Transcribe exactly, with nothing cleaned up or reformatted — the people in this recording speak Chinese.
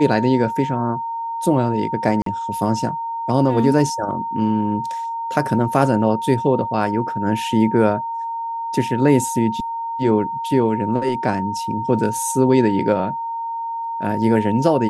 未来的一个非常重要的一个概念和方向。然后呢，我就嗯在想，嗯，它可能发展到最后的话，有可能是一个就是类似于具有具有人类感情或者思维的一个呃一个人造的